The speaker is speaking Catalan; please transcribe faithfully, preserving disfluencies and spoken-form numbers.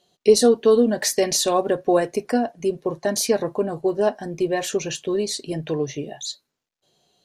És autor d'una extensa obra poètica d'importància reconeguda en diversos estudis i antologies.